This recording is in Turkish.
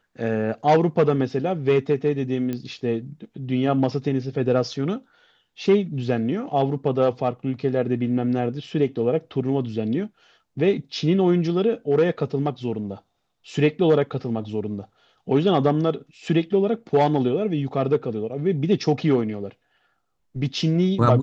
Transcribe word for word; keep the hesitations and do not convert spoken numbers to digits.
Ee, Avrupa'da mesela V T T dediğimiz işte Dünya Masa Tenisi Federasyonu şey düzenliyor. Avrupa'da farklı ülkelerde bilmem nerede sürekli olarak turnuva düzenliyor. Ve Çin'in oyuncuları oraya katılmak zorunda. Sürekli olarak katılmak zorunda. O yüzden adamlar sürekli olarak puan alıyorlar ve yukarıda kalıyorlar. Ve bir de çok iyi oynuyorlar. Bir Çinli Ya bu bak